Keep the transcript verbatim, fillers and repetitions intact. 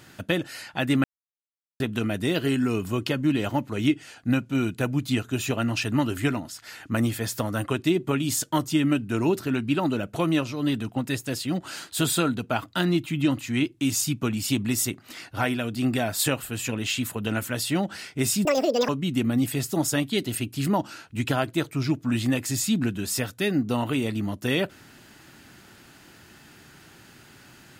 appelle à des hebdomadaires et le vocabulaire employé ne peut aboutir que sur un enchaînement de violences. Manifestants d'un côté, police anti-émeute de l'autre et le bilan de la première journée de contestation se solde par un étudiant tué et six policiers blessés. Raila Odinga surfe sur les chiffres de l'inflation et si dans les rues de Nairobi des manifestants s'inquiètent effectivement du caractère toujours plus inaccessible de certaines denrées alimentaires,